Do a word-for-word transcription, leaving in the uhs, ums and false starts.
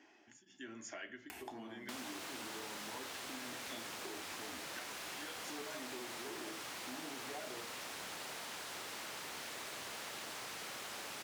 bis ich Ihren Zeigefinger vor den Gang